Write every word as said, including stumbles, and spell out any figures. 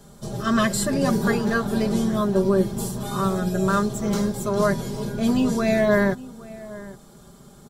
I'm actually afraid of living on the woods, on the mountains, or anywhere